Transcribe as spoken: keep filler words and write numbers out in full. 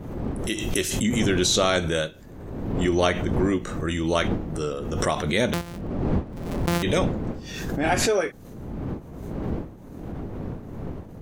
if you either decide that you like the group or you like the, the propaganda, you don't. I mean, I feel like